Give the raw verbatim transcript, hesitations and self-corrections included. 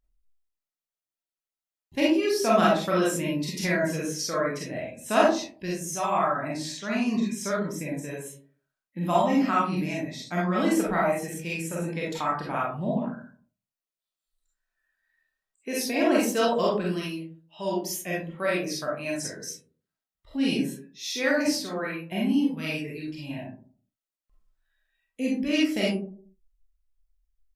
Thank you so much for listening to Terrence's story today. Such bizarre and strange circumstances involving how he vanished. I'm really surprised his case doesn't get talked about more. His family still openly hopes and prays for answers. Please share his story any way that you can. A big thank